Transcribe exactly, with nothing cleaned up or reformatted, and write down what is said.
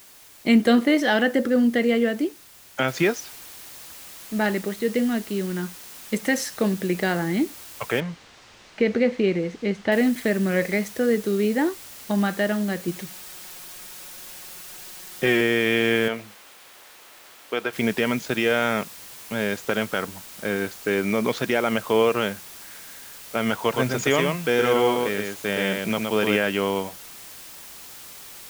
Entonces, ahora te preguntaría yo a ti. Así es. Vale, pues yo tengo aquí una. Esta es complicada, ¿eh? Ok. ¿Qué prefieres? ¿Estar enfermo el resto de tu vida o matar a un gatito? Eh, pues definitivamente sería eh, estar enfermo. Este, no, no sería la mejor, eh, la mejor sensación, sensación, pero este, no, no podría yo